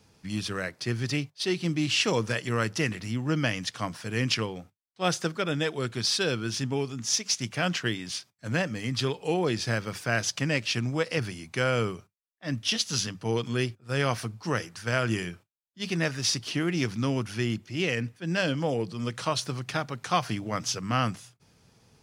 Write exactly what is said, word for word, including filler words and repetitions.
user activity, so you can be sure that your identity remains confidential. Plus, they've got a network of servers in more than sixty countries, and that means you'll always have a fast connection wherever you go. And just as importantly, they offer great value. You can have the security of NordVPN for no more than the cost of a cup of coffee once a month.